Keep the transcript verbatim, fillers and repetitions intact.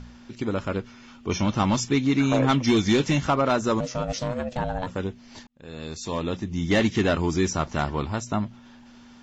که بالاخره با شما تماس بگیریم، هم جزئیات این خبر از زبان شما بشنویم، هم که بالاخره سوالات دیگری که در حوزه ثبت احوال هستم